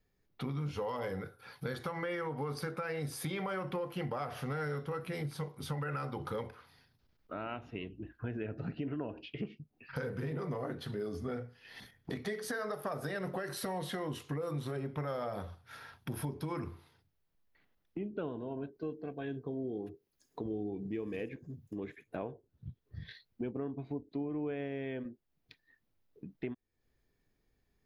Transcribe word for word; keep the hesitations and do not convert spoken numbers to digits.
Tudo jóia, né? Nós estamos meio. Você está em cima, eu estou aqui embaixo, né? Eu estou aqui em São São Bernardo do Campo. Ah, sim. Pois é, eu tô aqui no norte. É bem no norte mesmo, né? E o que que você anda fazendo? Quais que são os seus planos aí para o futuro? Então, normalmente estou trabalhando como, como biomédico no hospital. Meu plano para o futuro é ter